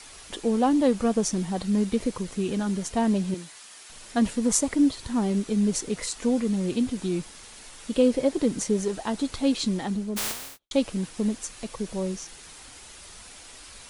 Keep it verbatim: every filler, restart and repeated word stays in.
But Orlando Brotherson had no difficulty in understanding him, and for the second time in this extraordinary interview he gave evidences of agitation and of a mind shaken from its equipoise.